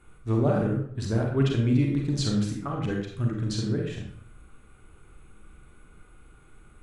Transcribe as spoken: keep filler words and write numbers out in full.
The latter is that which immediately concerns the object under consideration.